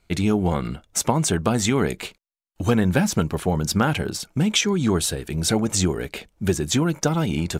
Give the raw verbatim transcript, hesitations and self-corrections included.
Video one, sponsored by Zurich. When investment performance matters, make sure your savings are with Zurich. Visit zurich dot I E to